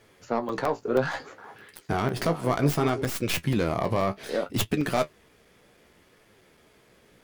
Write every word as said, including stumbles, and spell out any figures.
haben und kauft, oder? Ja, ich glaube, war eines seiner besten Spiele, aber ja. ich bin gerade